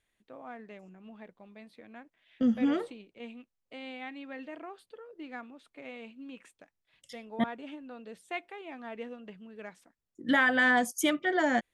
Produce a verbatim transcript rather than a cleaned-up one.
al de una mujer convencional, pero Ujú. sí, es, eh, a nivel de rostro, digamos que es mixta. Tengo áreas en donde es seca y en áreas donde es muy grasa. La, la, siempre la,